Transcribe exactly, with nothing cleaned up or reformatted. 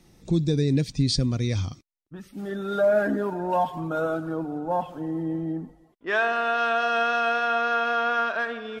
كددي نفتي سمريها بسم الله الرحمن الرحيم يا